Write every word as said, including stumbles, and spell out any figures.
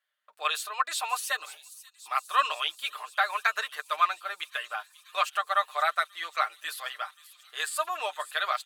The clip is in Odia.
ପରିଶ୍ରମଟି ସମସ୍ୟା ନୁହେଁ, ମାତ୍ର ନଈକି ଘଣ୍ଟା ଘଣ୍ଟା ଧରି କ୍ଷେତମାନଙ୍କରେ ବିତାଇବା, କଷ୍ଟକର ଖରା ତାତି ଓ କ୍ଳାନ୍ତି ସହିବା, ଏସବୁ ମୋ ପକ୍ଷରେ ବାସ୍ତ